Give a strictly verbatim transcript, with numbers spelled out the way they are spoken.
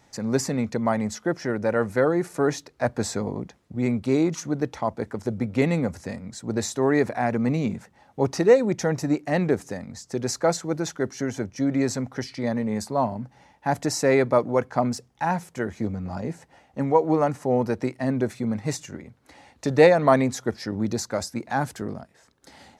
and listening to Mining Scripture that our very first episode, we engaged with the topic of the beginning of things, with the story of Adam and Eve. Well, today we turn to the end of things to discuss what the scriptures of Judaism, Christianity, and Islam have to say about what comes after human life and what will unfold at the end of human history. Today on Mining Scripture, we discuss the afterlife.